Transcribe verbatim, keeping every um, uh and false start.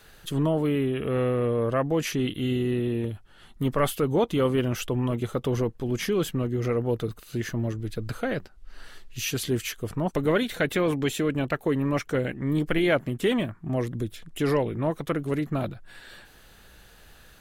В новый э, рабочий и непростой год, я уверен, что у многих это уже получилось, многие уже работают, кто-то еще, может быть, отдыхает из счастливчиков. Но поговорить хотелось бы сегодня о такой немножко неприятной теме, может быть, тяжелой, но о которой говорить надо.